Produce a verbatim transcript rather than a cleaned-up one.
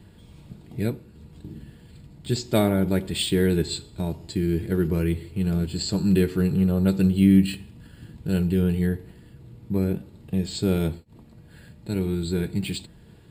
Yep. Just thought I'd like to share this out to everybody. You know, it's just something different. You know, nothing huge that I'm doing here, but it's uh, thought it was uh, interesting.